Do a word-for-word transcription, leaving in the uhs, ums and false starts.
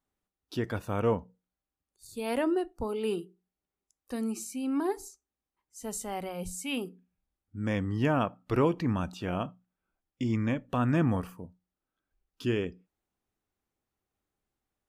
Και καθαρό. Χαίρομαι πολύ. Το νησί μας σας αρέσει? Με μια πρώτη ματιά είναι πανέμορφο και